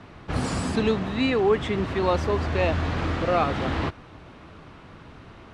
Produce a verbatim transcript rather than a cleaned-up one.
С любви очень философская фраза.